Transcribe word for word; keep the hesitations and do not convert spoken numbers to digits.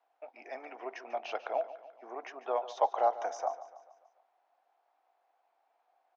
I Emil wrócił nad rzekę i wrócił do Sokratesa.